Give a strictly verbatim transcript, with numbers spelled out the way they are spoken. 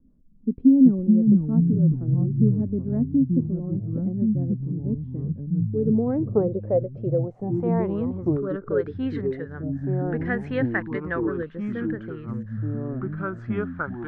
The Pianoni of the Popular Party, who had the directness that belongs to energetic conviction, were the more inclined to credit Tito with sincerity in his political adhesion to them, because he affected no religious sympathies. Because he affected